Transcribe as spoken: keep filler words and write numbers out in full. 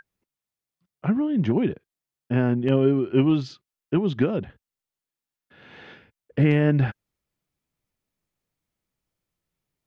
I really enjoyed it. And, you know, it, it was, it was good. And